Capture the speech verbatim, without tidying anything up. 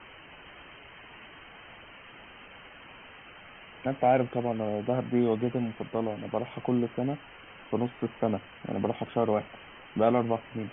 انت عارف طبعا أنا دهب دي وجهتي المفضلة، انا بروحها كل سنة في نص السنة، يعني بروحها في شهر واحد بقالي اربع سنين.